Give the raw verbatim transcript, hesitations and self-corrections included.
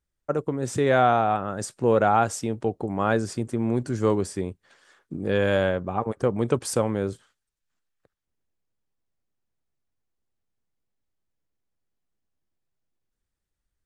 eu comecei a explorar assim um pouco mais, assim, tem muito jogo assim. É, bah, muita, muita opção mesmo.